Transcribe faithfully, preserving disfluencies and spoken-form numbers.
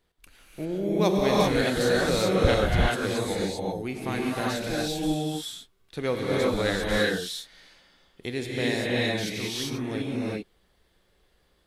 Welcome into an episode of Pepper Tactical, where we find the best tools to build the best players. It has been extremely